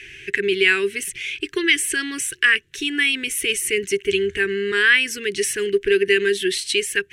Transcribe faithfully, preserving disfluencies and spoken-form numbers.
Camille Alves e começamos aqui na M seiscentos e trinta mais uma edição do programa Justiça